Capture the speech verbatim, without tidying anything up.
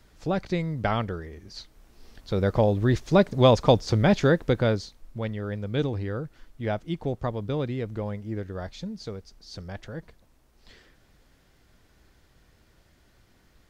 reflecting boundaries. So they're called reflect, well, it's called symmetric because when you're in the middle here, you have equal probability of going either direction, so it's symmetric.